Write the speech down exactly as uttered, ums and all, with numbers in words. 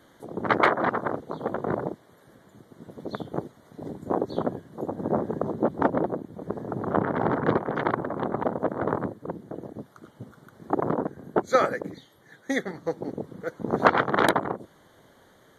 Sonic, leave him alone.